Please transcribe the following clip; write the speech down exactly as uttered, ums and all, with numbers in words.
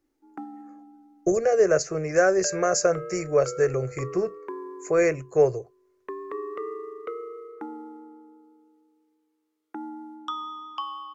Una de las unidades más antiguas de longitud fue el codo.